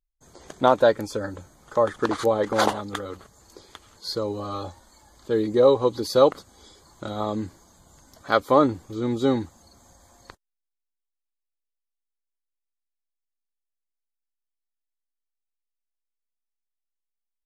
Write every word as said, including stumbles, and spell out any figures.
Not that concerned. Car's pretty quiet going down the road. So uh, there you go. Hope this helped. Um, have fun. Zoom zoom.